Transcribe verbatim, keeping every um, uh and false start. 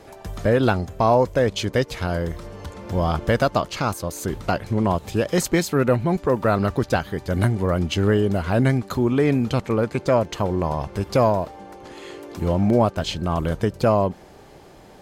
bé lằng bao tê chữ tê chờ và bé ta tạo cha sở sự tại nụ nọ thì ét bê ét Radio mong program là cô trả khởi cho năng volunteer là hãy năng khu lên cho tôi lấy tới cho thầu lò tới cho vừa mua tại chỉ nào lấy tới cho